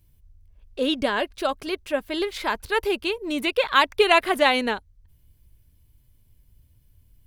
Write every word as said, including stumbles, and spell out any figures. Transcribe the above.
এই dark chocolate ট্রাফলের স্বাদটা থেকে নিজেকে আটকে রাখা যায় না।